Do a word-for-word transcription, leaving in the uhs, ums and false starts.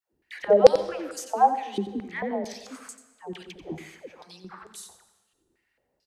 Tout d'abord, il faut savoir que je suis une amatrice de podcasts. J'en écoute